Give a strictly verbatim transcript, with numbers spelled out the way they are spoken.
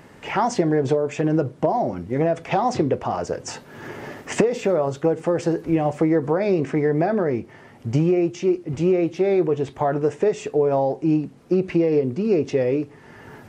Calcium reabsorption in the bone. You're going to have calcium deposits. Fish oil is good for, you know, for your brain, for your memory. D H A, D H A, which is part of the fish oil, E P A and D H A,